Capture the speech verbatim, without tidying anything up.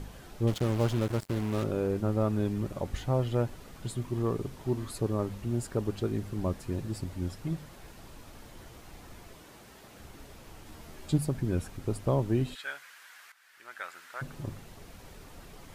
Zaznaczamy właśnie na każdym nadanym obszarze. Przesuń kursor na pinski, aby czytać informacje. Gdzie są pinski? Czym są pinski? To jest to wyjście i magazyn, tak? No.